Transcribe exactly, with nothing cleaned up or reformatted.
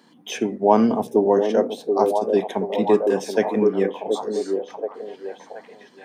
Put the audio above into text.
to one of the workshops after they completed their second year courses.